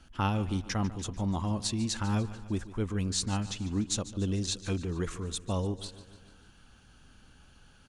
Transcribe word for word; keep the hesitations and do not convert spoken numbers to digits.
How he tramples upon the heartsease, how, with quivering snout, he roots up lilies' odoriferous bulbs.